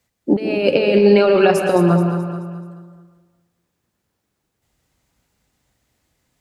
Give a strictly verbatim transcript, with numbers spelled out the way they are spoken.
del neuroblastoma.